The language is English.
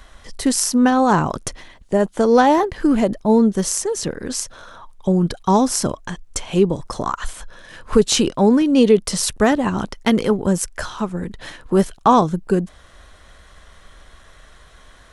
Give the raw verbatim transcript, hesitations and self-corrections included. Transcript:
to smell out that the lad who had owned the scissors owned also a tablecloth, which he only needed to spread out, and it was covered with all the good